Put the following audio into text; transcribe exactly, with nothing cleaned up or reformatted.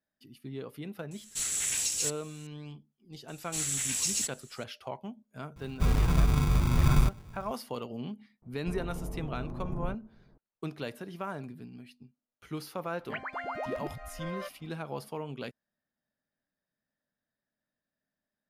Ich will hier auf jeden Fall nicht, ähm, nicht anfangen, die, die Politiker zu trash-talken, ja, denn äh, die haben einfach Herausforderungen, wenn sie an das System rankommen wollen und gleichzeitig Wahlen gewinnen möchten. Plus Verwaltung, die auch ziemlich viele Herausforderungen gleichzeitig